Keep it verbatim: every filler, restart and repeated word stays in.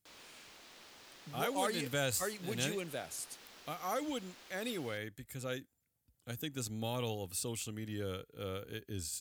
I would invest. Are you, would in you any, invest? I, I wouldn't anyway, because I, I think this model of social media uh, is